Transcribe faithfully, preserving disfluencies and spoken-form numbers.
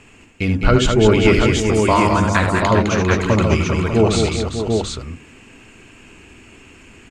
In post-war years, the farm and agricultural economy of Horsen